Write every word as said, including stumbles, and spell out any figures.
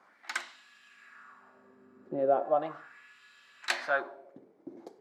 Can you hear that running? So